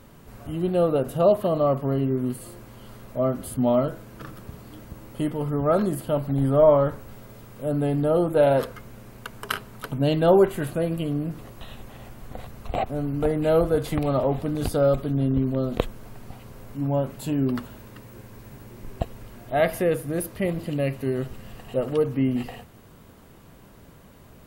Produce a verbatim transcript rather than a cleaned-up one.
Even though the telephone operators aren't smart, people who run these companies are, and they know that they know what you're thinking, and they know that you want to open this up, and then you want you want to access this pin connector that would be